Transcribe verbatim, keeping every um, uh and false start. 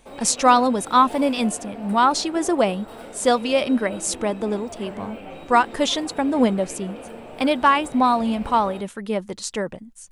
Estrella was off in an instant, and while she was away, Sylvia and Grace spread the little table, brought cushions from the window seats, and advised Molly and Polly to forgive the disturbance.